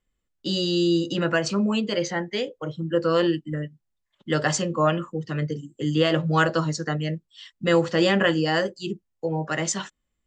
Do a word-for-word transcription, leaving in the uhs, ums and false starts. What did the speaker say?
Y, y me pareció muy interesante, por ejemplo, todo el- lo, lo que hacen con justamente el, el Día de los Muertos, eso también. Me gustaría en realidad ir como para esas